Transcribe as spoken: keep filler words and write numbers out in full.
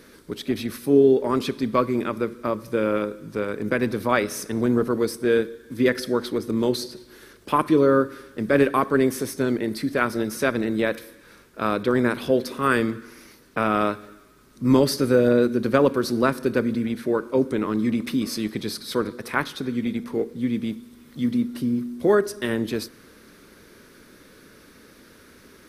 which gives you full on-chip debugging of the of the the embedded device. And Wind River was the VxWorks was the most popular embedded operating system in two thousand seven, and yet uh, during that whole time, uh, most of the, the developers left the W D B port open on U D P, so you could just sort of attach to the U D P port, U D B, U D P port and just